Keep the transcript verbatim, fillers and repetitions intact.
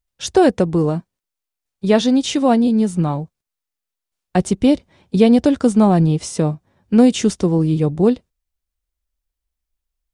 Что это было? Я же ничего о ней не знал. А теперь я не только знал о ней все, но и чувствовал ее боль.